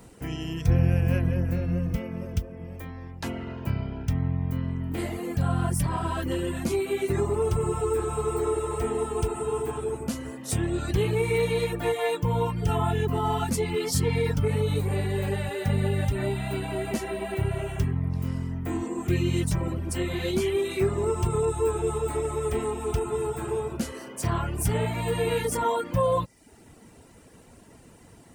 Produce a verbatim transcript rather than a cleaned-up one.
위해 내가 사는 이유 주님의 몸 넓어지시 위해 우리 존재 이유 창세전 목